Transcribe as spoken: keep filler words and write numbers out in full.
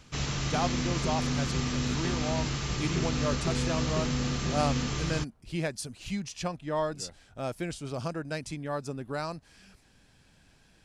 Dalvin goes off and has a, a career-long eighty-one-yard touchdown run. Um, and then he had some huge chunk yards. Yeah. Uh, finished was one hundred nineteen yards on the ground.